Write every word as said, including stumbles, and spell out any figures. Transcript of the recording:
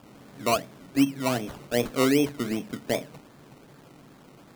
but each one went away to be success.